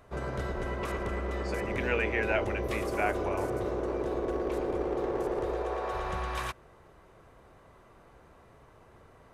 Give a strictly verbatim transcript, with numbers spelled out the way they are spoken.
So you can really hear that when it feeds back well.